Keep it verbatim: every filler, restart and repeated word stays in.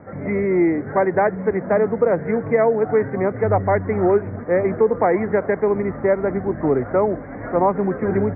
de qualidade sanitária do Brasil, que é um reconhecimento que a EDAPAR tem hoje é, em todo o país e até pelo Ministério da Agricultura. Então, para nós é um motivo de muito